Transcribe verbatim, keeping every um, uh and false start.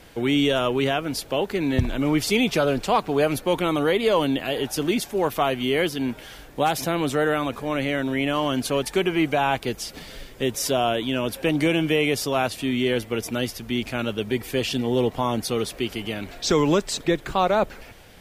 We uh, we haven't spoken, and I mean we've seen each other and talked, but we haven't spoken on the radio, and it's at least four or five years. And last time was right around the corner here in Reno, and so it's good to be back. It's it's uh, you know it's been good in Vegas the last few years, but it's nice to be kind of the big fish in the little pond, so to speak, again. So let's get caught up.